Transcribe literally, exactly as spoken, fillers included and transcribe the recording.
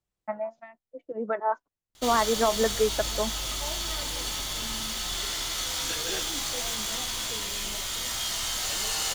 मैंने मैं खुश हुई बड़ा, तुम्हारी जॉब लग गई तब तो।